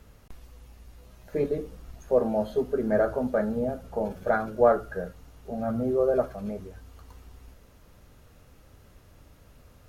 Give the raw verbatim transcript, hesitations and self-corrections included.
Philip formó su primera compañía con Frank Walker, un amigo de la familia.